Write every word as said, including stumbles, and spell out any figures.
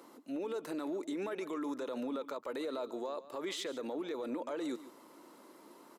ಮೂಲಧನವು ಇಮ್ಮಡಿಗೊಳ್ಳುವುದರ ಮೂಲಕ ಪಡೆಯಲಾಗುವ ಭವಿಷ್ಯದ ಮೌಲ್ಯವನ್ನು ಅಳೆಯುತ್ತದೆ.